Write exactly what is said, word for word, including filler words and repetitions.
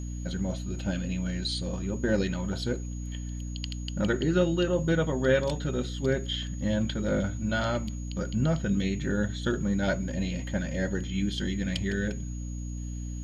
most of the time anyways, so you'll barely notice it. Now there is a little bit of a rattle to the switch and to the knob, but nothing major. Certainly not in any kind of average use are you going to hear it.